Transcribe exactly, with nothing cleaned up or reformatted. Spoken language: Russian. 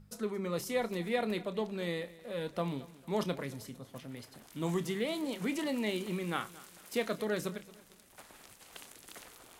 Вы милосердный, верный и подобные э, тому. Можно произносить в вашем месте. Но выделенные, выделенные имена, те, которые запр...